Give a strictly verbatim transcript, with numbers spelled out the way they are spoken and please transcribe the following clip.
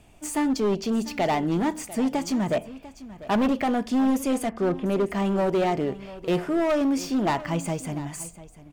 さんじゅういちにちからにがつついたちまで、アメリカの金融政策を決める会合である エフオーエムシー が開催されます。